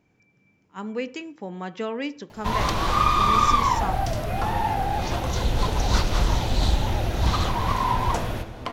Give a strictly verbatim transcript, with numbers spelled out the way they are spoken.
I'm waiting for Marjorie to come back from Clementi South.